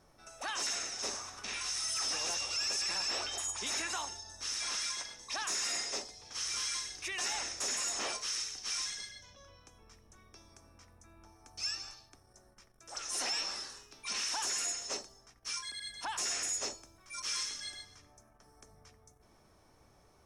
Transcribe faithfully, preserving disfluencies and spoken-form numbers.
いけるぞ。くらえ。